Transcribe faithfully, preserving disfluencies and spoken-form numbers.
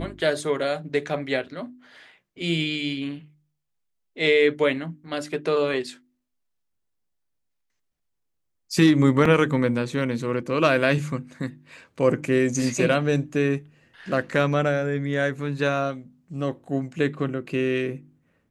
¿no? Ya es hora de cambiarlo. Y eh, bueno, más que todo eso. Sí, muy buenas recomendaciones, sobre todo la del iPhone, porque Sí, sinceramente la cámara de mi iPhone ya no cumple con lo que